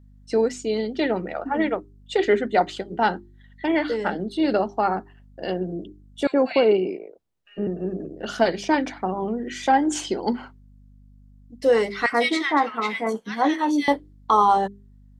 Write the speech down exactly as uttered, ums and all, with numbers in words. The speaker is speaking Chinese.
揪心，这种没有，它这种确实是比较平淡。但是韩剧的话，嗯，就会嗯很擅长煽情。对，还是擅长煽情，而且他们呃